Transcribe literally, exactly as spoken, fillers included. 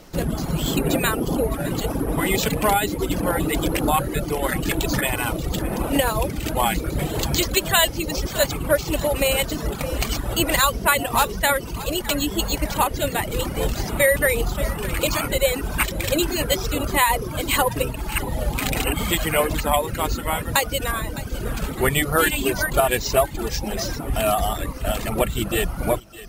There was a huge amount of forward. Were you surprised when you heard that you locked the door and kicked this man out? No. Why? Just because he was such a personable man, just even outside in the office hours, anything you you could talk to him about anything. Just very, very interested, interested in anything that the students had and helping. Did you know he was a Holocaust survivor? I did not. I did not. When you heard this, about his selflessness uh, uh, and what he did, what he did.